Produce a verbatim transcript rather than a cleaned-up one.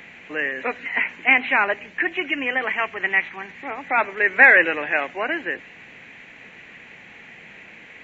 Liz. Look, Aunt Charlotte, could you give me a little help with the next one? Well, probably very little help. What is it?